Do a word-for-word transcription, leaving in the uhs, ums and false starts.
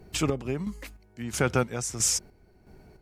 oder Bremen? Wie fällt dein erstes